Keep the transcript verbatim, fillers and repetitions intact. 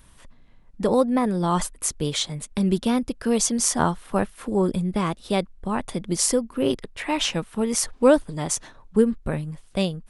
The old man lost his patience and began to curse himself for a fool in that he had parted with so great a treasure for this worthless, whimpering thing.